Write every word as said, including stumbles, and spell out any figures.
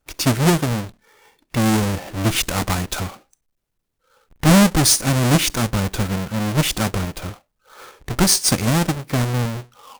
aktivieren die Lichtarbeiter. Du bist eine Lichtarbeiterin, ein Lichtarbeiter. Du bist zur Erde gegangen,